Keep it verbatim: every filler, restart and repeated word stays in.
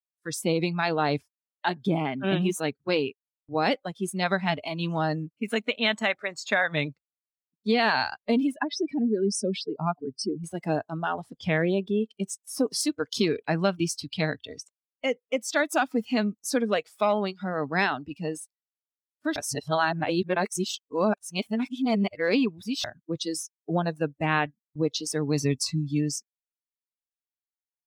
for saving my life again. Mm-hmm. And he's like, wait, what? Like he's never had anyone. He's like the anti-Prince Charming. Yeah. And he's actually kind of really socially awkward too. He's like a, a Maleficaria geek. It's so super cute. I love these two characters. It it starts off with him sort of like following her around because which is one of the bad witches or wizards who use